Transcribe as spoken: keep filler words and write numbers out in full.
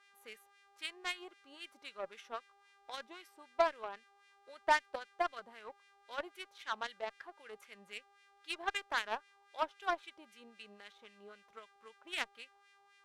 চেন্নাইয়ের পিএইচডি গবেষক অজয় সুব্বারোয়ান ও তার তত্ত্বাবধায়ক অরিজিৎ সামাল ব্যাখ্যা করেছেন যে কিভাবে তারা অষ্টআশিটি জিন বিন্যাসের নিয়ন্ত্রক প্রক্রিয়াকে